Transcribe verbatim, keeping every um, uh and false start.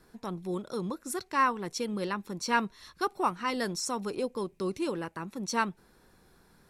toàn vốn ở mức rất cao là trên mười lăm phần trăm, gấp khoảng hai lần so với yêu cầu tối thiểu là tám phần trăm.